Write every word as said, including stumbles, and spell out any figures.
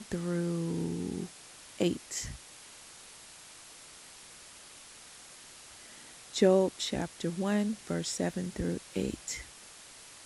through eight. Job chapter one, verse seven through eight.